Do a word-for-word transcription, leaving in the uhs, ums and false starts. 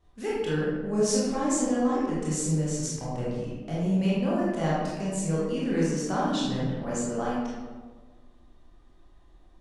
Victor was surprised and delighted to see Missus Pontellier, and he made no attempt to conceal either his astonishment or his delight.